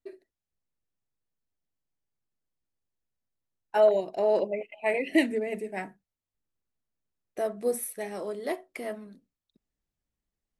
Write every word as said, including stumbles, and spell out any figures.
اه اه، هي حاجة دلوقتي فعلا. طب بص هقول لك.